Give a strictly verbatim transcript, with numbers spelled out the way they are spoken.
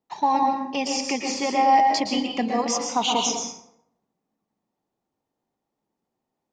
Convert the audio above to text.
Pawn is considered to be the most precious.